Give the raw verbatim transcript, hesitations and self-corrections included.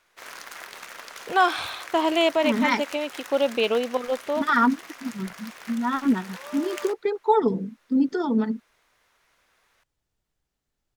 না, তাহলে এবার হ্যাঁ, এখান হ্যাঁ। থেকে আমি কি করে বেরোই বলো তো? না আমি না না না তুমি তো প্রেম করো, তুমি তো মানে